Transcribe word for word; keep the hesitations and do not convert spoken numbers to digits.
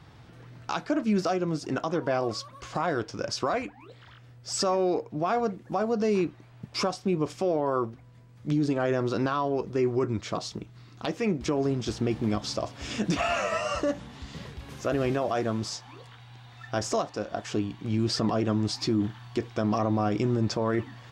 I could have used items in other battles prior to this, right? So why would why would they trust me before using items and now they wouldn't trust me? I think Jolene's just making up stuff. So anyway, no items. I still have to actually use some items to get them out of my inventory.